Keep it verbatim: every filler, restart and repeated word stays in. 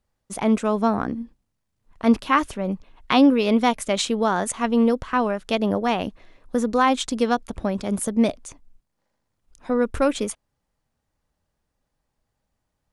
and drove on. And Catherine, angry and vexed as she was, having no power of getting away, was obliged to give up the point and submit. Her reproaches